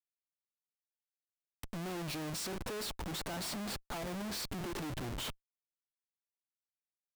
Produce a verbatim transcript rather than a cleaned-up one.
Menja insectes, crustacis, arnes i detritus.